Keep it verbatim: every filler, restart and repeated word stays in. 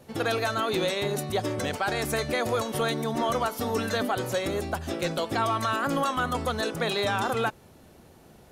Entre el ganado y bestia, me parece que fue un sueño, un morbo azul de falseta, que tocaba mano a mano con el pelearla.